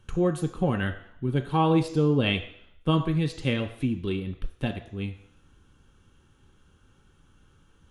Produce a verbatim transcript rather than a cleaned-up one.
towards the corner where the collie still lay, thumping his tail feebly and pathetically.